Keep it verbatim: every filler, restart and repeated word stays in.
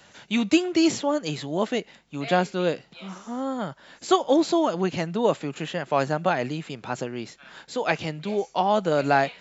You think this one is worth it, you just do it. Ah, so also we can do a filtration. For example, I live in Pasir-Ris, so I can do all the like